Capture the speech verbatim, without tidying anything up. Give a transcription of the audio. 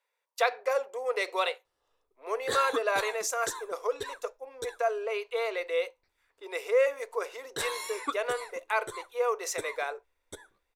caggal duunde gore monument de la renaissance ina hollita ummital leyɗele ɗe ina heewi ko hirjinde jananɓe arde ƴeewde Sénégal